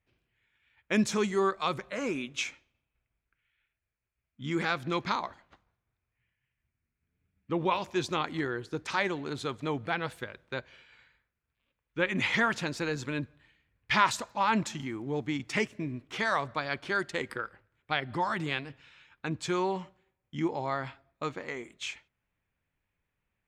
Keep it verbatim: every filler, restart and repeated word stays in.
Until you're of age, you have no power. The wealth is not yours. The title is of no benefit. The, the inheritance that has been passed on to you will be taken care of by a caretaker, by a guardian, until you are of age.